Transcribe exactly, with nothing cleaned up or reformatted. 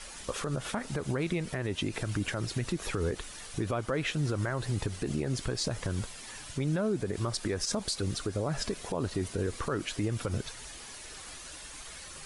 but from the fact that radiant energy can be transmitted through it, with vibrations amounting to billions per second, we know that it must be a substance with elastic qualities that approach the infinite.